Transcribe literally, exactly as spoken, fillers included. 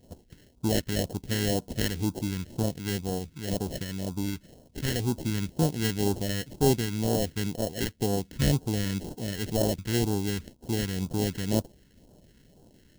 Huatalakoteo, Tanahuki, and Front River watershed. Now, the Tanahuki and Front Rivers are further north and uh, at the Camplands uh, is right on the border with Florida and Georgia. Now,